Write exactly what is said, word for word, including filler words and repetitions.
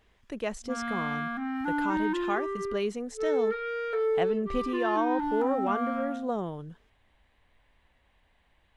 The guest is gone, the cottage hearth is blazing still. Heaven pity all poor wanderers lone.